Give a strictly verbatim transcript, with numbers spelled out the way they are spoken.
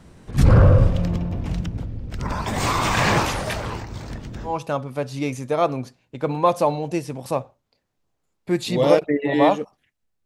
Non, j'étais un peu fatigué, et cetera. Donc, et comme moi, c'est en montée, c'est pour ça. Petit brunch Ouais, en mais bas.